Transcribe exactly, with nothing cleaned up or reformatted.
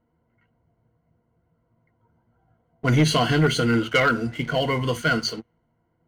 When he saw Henderson in his garden, he called over the fence and